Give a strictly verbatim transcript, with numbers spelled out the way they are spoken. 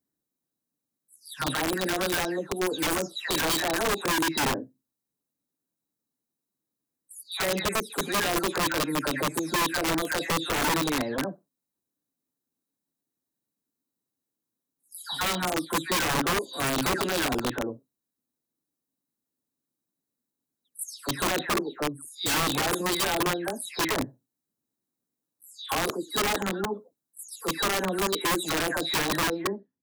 हम पानी में नमक डालने से वो नमक से बनता है ना वो कंडीशनर साइंटिफिक कुछ भी डाल के कोई फर्क नहीं करता क्योंकि उसका नमक का टेस्ट अलग नहीं आएगा ना। हाँ हाँ कुछ भी डाल दो जो तुम्हें डाल दो करो उसके बाद फिर यहाँ बॉइल हो गया आलू अंडा ठीक है। और उसके बाद हम लोग उसके बाद हम लोग एक बड़ा का प्याज डालेंगे